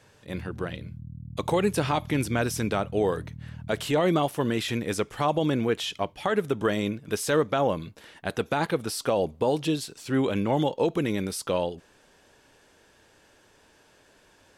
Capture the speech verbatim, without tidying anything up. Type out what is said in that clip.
in her brain. According to Hopkins Medicine dot org, a Chiari malformation is a problem in which a part of the brain, the cerebellum, at the back of the skull bulges through a normal opening in the skull.